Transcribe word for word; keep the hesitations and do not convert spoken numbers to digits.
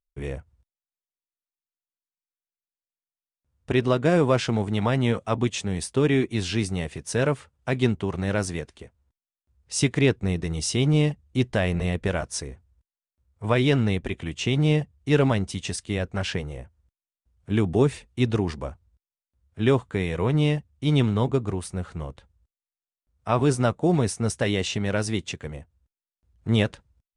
Предлагаю вашему вниманию обычную историю из жизни офицеров агентурной разведки. Секретные донесения и тайные операции. Военные приключения и романтические отношения. Любовь и дружба. Легкая ирония и немного грустных нот. А вы знакомы с настоящими разведчиками? Нет?